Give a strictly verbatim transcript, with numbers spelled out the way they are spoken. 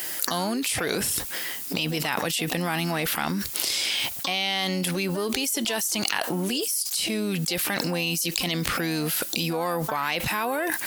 own truth, maybe that which you've been running away from. And we will be suggesting at least two different ways you can improve your why power